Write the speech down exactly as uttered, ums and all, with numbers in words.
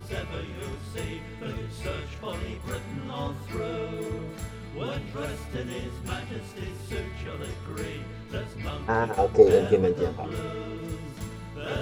Ever you'll see, but you search bonny Britain all through. When dressed in his majesty's suit, you'll agree there's none. 啊，好，可以，人贴们见好。